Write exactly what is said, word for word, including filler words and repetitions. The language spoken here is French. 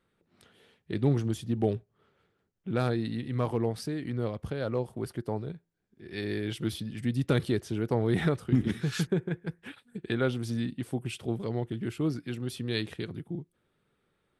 Et donc, je me suis dit, bon, là, il, il m'a relancé une heure après, alors où est-ce que t'en es? Et je, me suis, je lui ai dit, t'inquiète, je vais t'envoyer un truc. Et là, je me suis dit, il faut que je trouve vraiment quelque chose. Et je me suis mis à écrire, du coup.